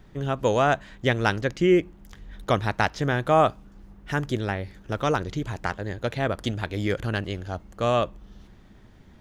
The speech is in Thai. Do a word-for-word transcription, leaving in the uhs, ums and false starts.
นะครับบอกว่าอย่างหลังจากที่ก่อนผ่าตัดใช่ไหมก็ห้ามกินอะไรแล้วก็หลังจากที่ผ่าตัดแล้วเนี่ยก็แค่แบบกินผักเยอะๆเท่านั้นเองครับก็